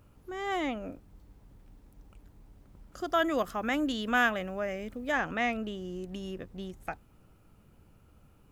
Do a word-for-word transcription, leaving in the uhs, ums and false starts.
แม่งคือตอนอยู่กับเขาแม่งดีมากเลยนะเว้ยทุกอย่างแม่งดีดีแบบดีสัตว์